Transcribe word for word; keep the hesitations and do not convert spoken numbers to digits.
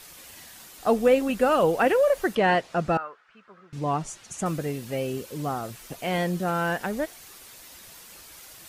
away we go. I don't want to forget about people who've lost somebody they love. And uh, I read